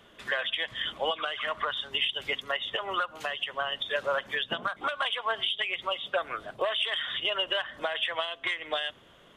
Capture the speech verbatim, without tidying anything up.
ki, onlar məhkəmə prosesində işlə getmək istəmirlər, bu məhkəməni istəyərək gözləmirlər. Mən məhkəmə prosesində işlə getmək istəmirlər. Lakin yenə də məhkəməyə qeyri-müəyyən